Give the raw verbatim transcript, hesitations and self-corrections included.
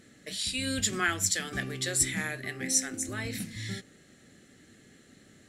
a huge milestone that we just had in my son's life.